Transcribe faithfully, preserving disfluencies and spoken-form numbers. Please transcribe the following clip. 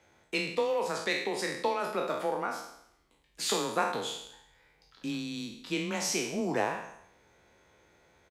en todos los aspectos, en todas las plataformas, son los datos. Y ¿quién me asegura